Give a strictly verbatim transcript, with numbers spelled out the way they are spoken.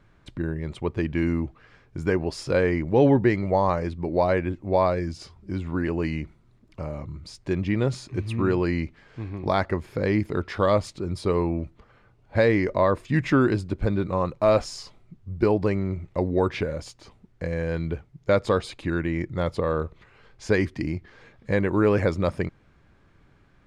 experience, what they do is they will say, well, we're being wise, but wise is really um, stinginess. Mm-hmm. It's really mm-hmm. lack of faith or trust. And so, hey, our future is dependent on us building a war chest, and that's our security and that's our safety. And it really has nothing